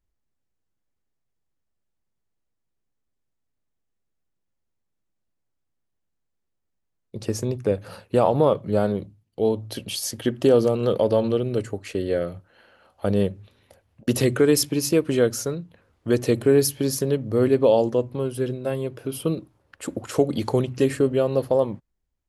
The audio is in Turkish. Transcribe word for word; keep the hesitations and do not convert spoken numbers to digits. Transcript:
Kesinlikle. Ya ama yani o t- skripti yazan adamların da çok şey ya. Hani bir tekrar esprisi yapacaksın ve tekrar esprisini böyle bir aldatma üzerinden yapıyorsun. Çok çok ikonikleşiyor bir anda falan.